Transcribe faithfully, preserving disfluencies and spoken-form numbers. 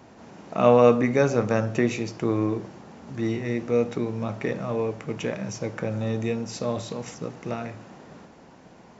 our biggest advantage is to be able to market our project as A Canadian source of supply